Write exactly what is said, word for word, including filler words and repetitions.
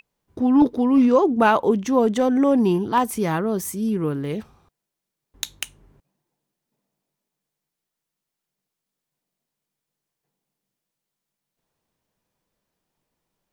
Kùrukùru yóò gba ojú ọjọ́ lónìí láti àárọ̀ sí ìrọ̀lẹ́.